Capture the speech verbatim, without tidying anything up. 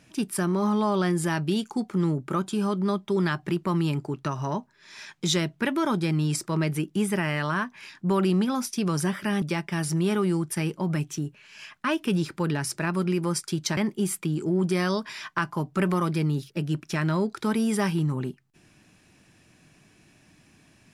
Tiť sa mohlo len za výkupnú protihodnotu na pripomienku toho, že prvorodení spomedzi Izraela boli milostivo zachrániť vďaka zmierujúcej obeti, aj keď ich podľa spravodlivosti čakal ten istý údel ako prvorodených Egypťanov, ktorí zahynuli.